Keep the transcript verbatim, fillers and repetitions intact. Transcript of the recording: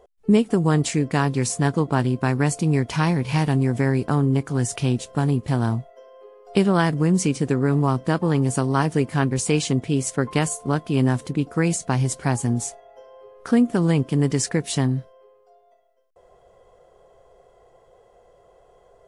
Make the one true God your snuggle buddy by resting your tired head on your very own Nicolas Cage bunny pillow. It'll add whimsy to the room while doubling as a lively conversation piece for guests lucky enough to be graced by his presence. Click the link in the description.